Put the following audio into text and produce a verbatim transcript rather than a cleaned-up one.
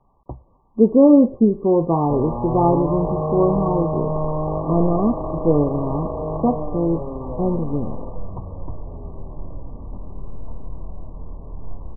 The Gary P four body is divided into four houses: Anak, Zerah, Sepharad, and Rim.